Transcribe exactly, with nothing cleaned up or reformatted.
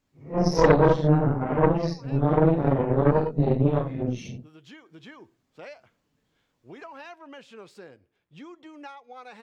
لسه بص انا هركز النهارده على الرياضه مية وواحد وعشرين. The Jew, the Jew, say it. We don't have remission of sin. You do not want to have